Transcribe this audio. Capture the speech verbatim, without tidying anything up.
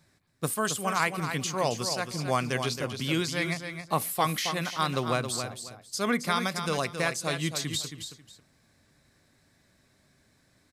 The first, the first one I can, one control. I can control. The second, the second one, they're just they're abusing, just abusing a function, a function on the on website. website. Somebody, Somebody commented, they're like, that's, that's how YouTube...